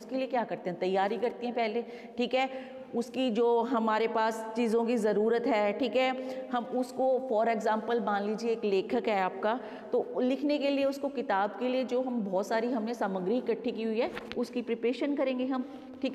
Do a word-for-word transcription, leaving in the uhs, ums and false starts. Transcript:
उसके लिए क्या करते हैं, तैयारी करती हैं पहले, ठीक है। उसकी जो हमारे पास चीज़ों की ज़रूरत है, ठीक है, हम उसको फॉर एग्ज़ाम्पल मान लीजिए एक लेखक है आपका, तो लिखने के लिए उसको किताब के लिए जो हम बहुत सारी हमने सामग्री इकट्ठी की हुई है उसकी प्रिपरेशन करेंगे हम, ठीक है।